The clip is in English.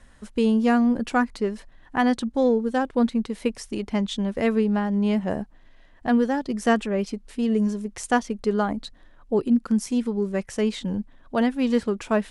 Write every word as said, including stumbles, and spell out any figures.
of being young, attractive, and at a ball without wanting to fix the attention of every man near her, and without exaggerated feelings of ecstatic delight or inconceivable vexation on every little trifle